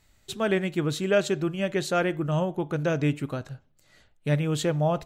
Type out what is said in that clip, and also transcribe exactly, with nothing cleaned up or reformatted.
بپتسمہ لینے کے وسیلہ سے دنیا کے سارے گناہوں کو کندھا دے چکا تھا، یعنی اسے موت